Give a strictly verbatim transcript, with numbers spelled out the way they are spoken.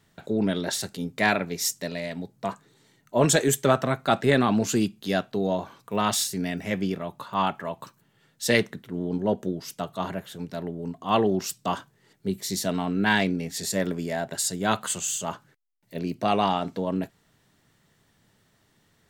kuunnellessakin kärvistelee, mutta on se, ystävät rakkaat, hienoa musiikkia tuo klassinen heavy rock, hard rock seitsemänkymmentäluvun lopusta, kahdeksankymmentäluvun alusta. Miksi sanon näin, niin se selviää tässä jaksossa. Eli palaan tuonne